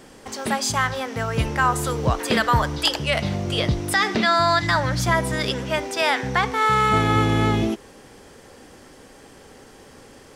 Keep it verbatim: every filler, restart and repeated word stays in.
就在下面留言告诉我，记得帮我订阅、点赞哦。那我们下支影片见，拜拜。